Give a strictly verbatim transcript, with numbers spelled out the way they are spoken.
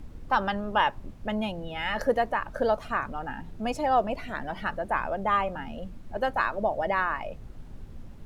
แต่มันแบบมันอย่างเงี้ยคือจ๊ะจ๋าคือเราถามแล้วนะไม่ใช่เราไม่ถามเราถามจ๊ะจ๋าว่าได้ไหมแล้วจ๊ะจ๋าก็บอกว่าได้